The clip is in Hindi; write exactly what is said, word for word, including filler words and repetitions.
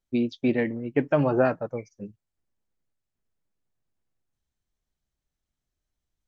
बीच पीरियड में कितना मजा आता था उस दिन।